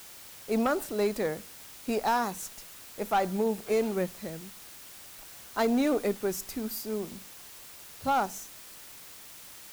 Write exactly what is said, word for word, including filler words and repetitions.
A month later, he asked if I'd move in with him. I knew it was too soon. Plus,